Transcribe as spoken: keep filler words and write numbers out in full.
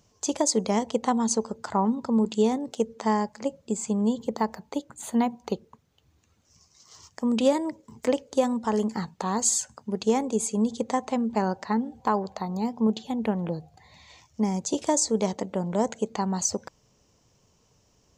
Jika sudah, kita masuk ke Chrome, kemudian kita klik di sini, kita ketik Snaptik. Kemudian klik yang paling atas, kemudian di sini kita tempelkan tautannya, kemudian download. Nah, jika sudah terdownload, kita masuk